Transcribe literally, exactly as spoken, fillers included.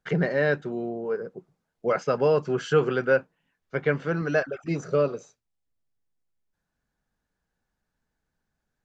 خناقات و... وعصابات والشغل ده. فكان فيلم لا لذيذ خالص.